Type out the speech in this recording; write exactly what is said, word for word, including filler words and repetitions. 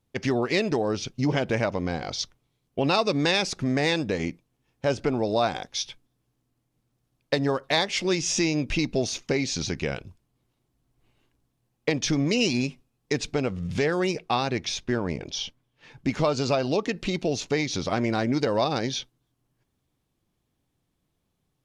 If you were indoors, you had to have a mask. Well, now the mask mandate has been relaxed, and you're actually seeing people's faces again. And to me, it's been a very odd experience, because as I look at people's faces, I mean, I knew their eyes.